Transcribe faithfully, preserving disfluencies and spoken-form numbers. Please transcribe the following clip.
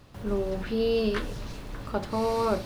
รู้พี่ขอโทษ